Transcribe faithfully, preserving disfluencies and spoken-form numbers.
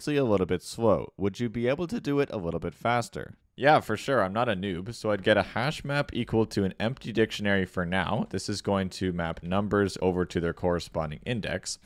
a little bit slow. Would you be able to do it a little bit faster? Yeah, for sure. I'm not a noob. So I'd get a hash map equal to an empty dictionary for now. This is going to map numbers over to their corresponding index.